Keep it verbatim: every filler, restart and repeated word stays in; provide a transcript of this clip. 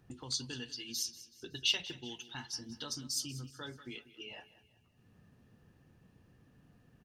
possibilities, but the checkerboard pattern doesn't seem appropriate here.